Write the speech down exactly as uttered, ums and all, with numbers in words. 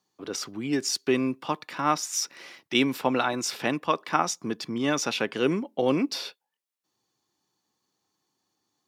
des Wheelspin Podcasts, dem Formel eins Fan Podcast mit mir, Sascha Grimm und